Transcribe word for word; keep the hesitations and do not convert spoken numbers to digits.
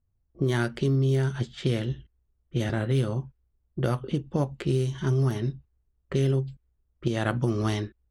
nyag ki mia acel pyeraryo dok ipok ki angwen kelo pyerabongwen.